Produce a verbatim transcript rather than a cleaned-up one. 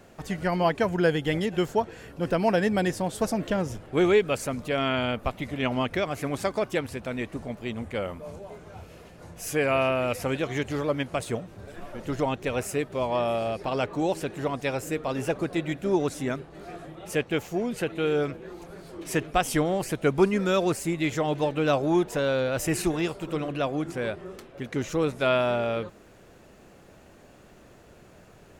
Particulièrement à cœur, vous l'avez gagné deux fois, notamment l'année de ma naissance, soixante-quinze. Oui, oui, bah, ça me tient particulièrement à cœur. C'est mon cinquantième cette année, tout compris. Donc, euh, c'est, euh, ça veut dire que j'ai toujours la même passion. Je suis toujours intéressé par, euh, par la course, toujours intéressé par les à côté du Tour aussi. Hein. Cette foule, cette, euh, cette passion, cette bonne humeur aussi des gens au bord de la route, euh, assez sourire tout au long de la route, c'est quelque chose de...